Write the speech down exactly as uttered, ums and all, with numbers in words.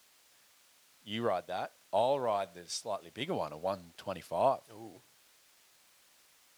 You ride that. I'll ride the slightly bigger one, a one twenty-five. Ooh.